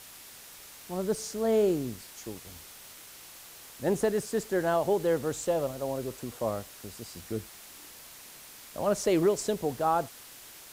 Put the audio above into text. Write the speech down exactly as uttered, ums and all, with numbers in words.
One of the slaves' children. Then said his sister, now hold there, verse seven. I don't want to go too far because this is good. I want to say real simple, God